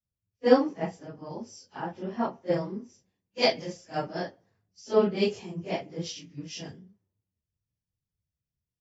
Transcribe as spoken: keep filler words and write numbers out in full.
Film festivals are to help films get discovered so they can get distribution.